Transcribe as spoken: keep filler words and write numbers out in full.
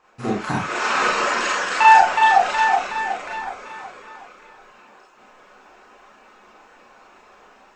boca.